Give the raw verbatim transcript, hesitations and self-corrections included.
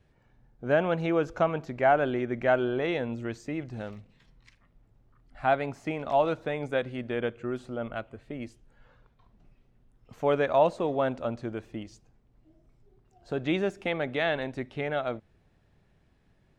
Then when he was come into Galilee, the Galileans received him, having seen all the things that he did at Jerusalem at the feast. For they also went unto the feast. So Jesus came again into Cana of